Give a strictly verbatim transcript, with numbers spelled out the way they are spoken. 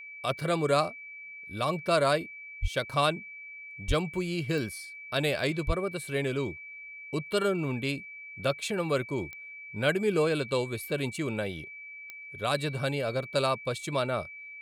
Atharamura, Longtharai, Shakhan, Jampui hills అనే ఐదు పర్వత శ్రేణులు ఉత్తరం నుండి దక్షిణం వరకు నడిమి లోయలతో విస్తరించి ఉన్నాయి, రాజధాని అగర్తలా పశ్చిమాన